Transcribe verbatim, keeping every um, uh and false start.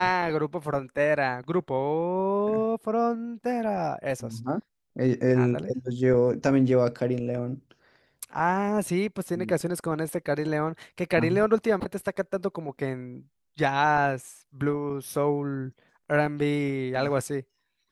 Ah, Grupo Frontera. Grupo Frontera. Esos. Ajá. Él, él- Ándale. él los llevó, también llevó a Karim León. Ah, sí, pues tiene Mm. canciones con este Karim León. Que Karim Ajá. León últimamente está cantando como que en jazz, blues, soul, R and B, algo así.